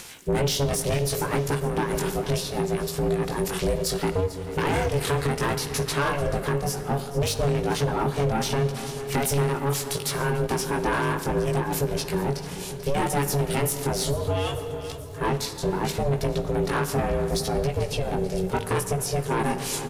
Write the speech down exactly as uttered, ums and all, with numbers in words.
Menschen das Leben zu vereinfachen oder einfach wirklich, ja, wie Hans Vogel hat, einfach Leben zu retten. Weil die Krankheit halt total unbekannt ist, auch nicht nur hier in Deutschland, aber auch hier in Deutschland, fällt sie leider oft total unter das Radar von jeder Öffentlichkeit. Wir also zu begrenzt versuchen, halt zum Beispiel mit dem Dokumentarfilm Restoring Dignity oder mit diesem Podcast jetzt hier gerade,